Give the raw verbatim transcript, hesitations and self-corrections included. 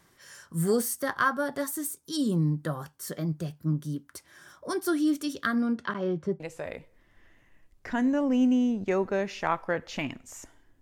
wusste aber, dass es ihn dort zu entdecken gibt. Und so hielt ich an und eilte. They say, Kundalini Yoga Chakra Chants.